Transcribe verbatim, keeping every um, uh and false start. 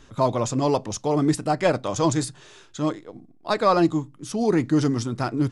kaukalossa nolla plus kolme, mistä tämä kertoo? Se on siis se on aika lailla niin kuin suurin kysymys nyt, nyt